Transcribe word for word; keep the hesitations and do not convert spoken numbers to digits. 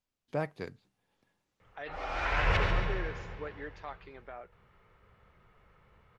expected. I, I wonder if what you're talking about